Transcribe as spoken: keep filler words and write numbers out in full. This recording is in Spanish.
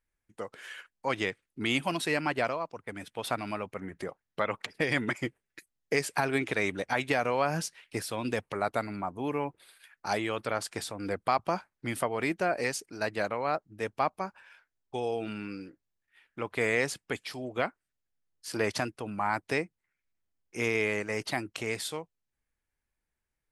Oye, mi hijo no se llama Yaroa porque mi esposa no me lo permitió, pero créeme, es algo increíble. Hay Yaroas que son de plátano maduro, hay otras que son de papa. Mi favorita es la Yaroa de papa con lo que es pechuga, se le echan tomate, eh, le echan queso